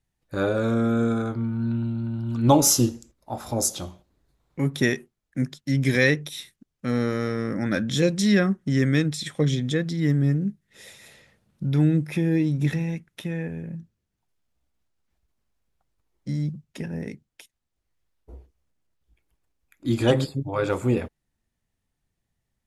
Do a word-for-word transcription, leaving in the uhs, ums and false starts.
Euh, Nancy, en France, tiens. Ok. Donc, Y. Euh, on a déjà dit, hein, Yémen. Si, je crois que j'ai déjà dit Yémen. Donc, euh, Y. euh, Y. Y, ouais, j'avoue, il y a